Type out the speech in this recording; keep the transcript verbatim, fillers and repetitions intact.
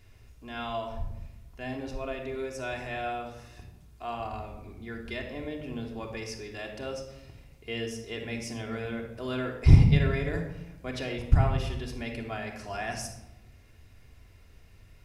Now, then is what I do is I have um, your get image, and is what basically that does is it makes an iterator, which I probably should just make in my class.